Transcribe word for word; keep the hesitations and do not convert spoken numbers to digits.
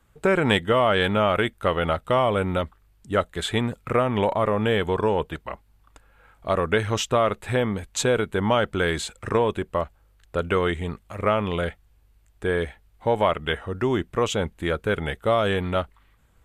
Terne gae naa rikkavena kaalenna, jakkeshin ranlo aro nevo rootipa. Aro deho start hem tserte my place rootipa, ta doihin ranle te hovardeho dui prosenttia terne gaenna,